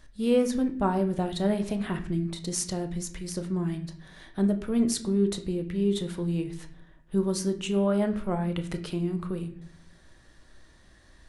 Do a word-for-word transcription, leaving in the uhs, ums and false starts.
Years went by without anything happening to disturb his peace of mind, and the prince grew to be a beautiful youth, who was the joy and pride of the king and queen.